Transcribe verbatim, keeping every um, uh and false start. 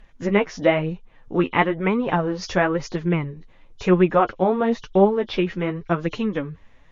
The next day we added many others to our list of men, till we got almost all the chief men of the kingdom.